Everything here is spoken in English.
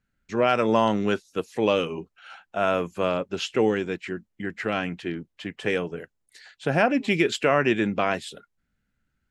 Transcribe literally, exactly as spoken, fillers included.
right along with the flow of uh, the story that you're you're trying to to tell there. So how did you get started in bison?